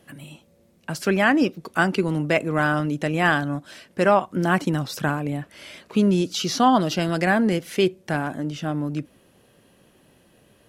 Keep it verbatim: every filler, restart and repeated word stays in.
australiani anche con un background italiano, però nati in Australia. Quindi ci sono, c'è una grande fetta, diciamo, di